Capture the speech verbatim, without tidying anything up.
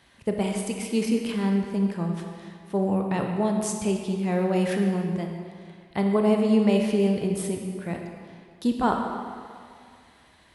The best excuse you can think of for at once taking her away from London, and whatever you may feel in secret, keep up